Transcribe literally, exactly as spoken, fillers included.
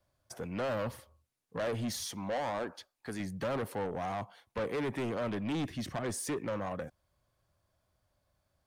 enough, right? He's smart because he's done it for a while, but anything underneath, he's probably sitting on all that.